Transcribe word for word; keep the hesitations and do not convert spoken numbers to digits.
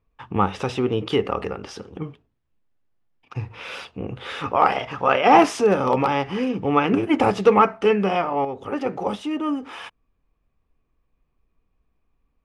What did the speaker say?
まあ、久しぶりに切れたわけなんですよね。うん、おい、おい、エース、お前、お前何立ち止まってんだよ。これじゃご周の